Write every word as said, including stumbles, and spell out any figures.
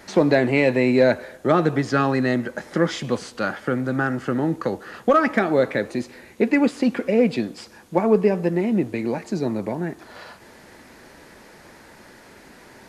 This one down here, the uh, rather bizarrely named Thrushbuster from The Man from Uncle. What I can't work out is, if they were secret agents, why would they have the name in big letters on the bonnet?